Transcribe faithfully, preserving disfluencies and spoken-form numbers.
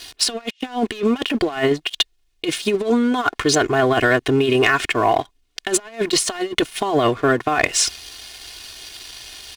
so I shall be much obliged if you will not present my letter at the meeting after all, as I have decided to follow her advice."